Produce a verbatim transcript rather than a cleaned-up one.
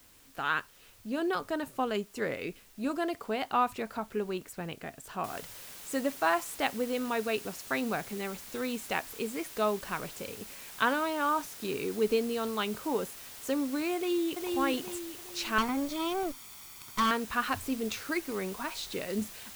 that, you're not going to follow through. You're going to quit after a couple of weeks when it gets hard. So the first step within my weight loss framework, and there are three steps, is this goal clarity. And I ask you within the online course some really, really quite challenging and perhaps even triggering questions